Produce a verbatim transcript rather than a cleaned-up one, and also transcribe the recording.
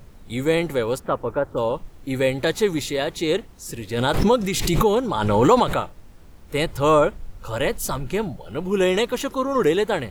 Event वेवस्थापकाचो इव्हेंटाचे विशयाचेर सृजनात्मक दिश्टिकोण मानवलो म्हाका. तें थळ खरेंच सामकें मनभुलयणें कशें करून उडयलें ताणें.